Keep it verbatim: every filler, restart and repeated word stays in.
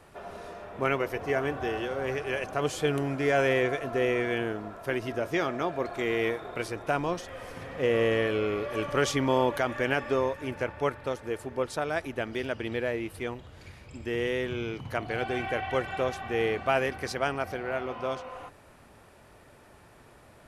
Bueno, pues efectivamente, yo, eh, estamos en un día de, de felicitación, ¿no? Porque presentamos el, el próximo campeonato interpuertos de fútbol sala y también la primera edición del campeonato de interpuertos de pádel, que se van a celebrar los dos